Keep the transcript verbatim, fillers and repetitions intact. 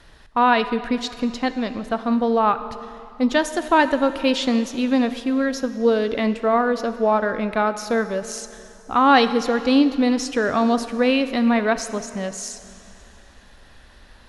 I, who preached contentment with a humble lot, and justified the vocations even of hewers of wood and drawers of water in God's service, I, his ordained minister, almost rave in my restlessness.